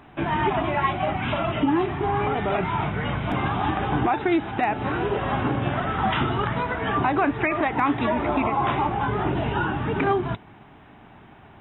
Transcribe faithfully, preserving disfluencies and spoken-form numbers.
Watch where you step. I'm going straight for that donkey. He's cute. Go.